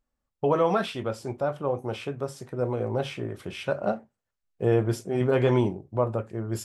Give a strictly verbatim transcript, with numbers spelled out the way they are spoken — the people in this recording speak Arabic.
هو لو ماشي بس، انت عارف لو اتمشيت بس كده م- ماشي في الشقة، آه، بس يبقى جميل برضك.